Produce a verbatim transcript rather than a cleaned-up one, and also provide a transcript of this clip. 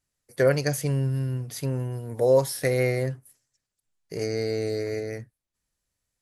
Electrónica sin, sin voces. eh,